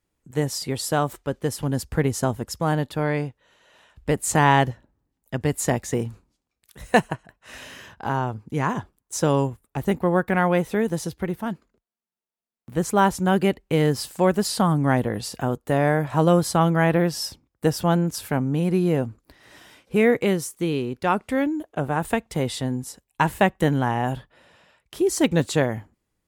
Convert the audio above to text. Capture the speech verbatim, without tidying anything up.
this yourself, but this one is pretty self-explanatory. A bit sad, a bit sexy. um, yeah, so I think we're working our way through. This is pretty fun. This last nugget is for the songwriters out there. Hello, songwriters. This one's from me to you. Here is the Doctrine of Affectations, Affectenlære, key signature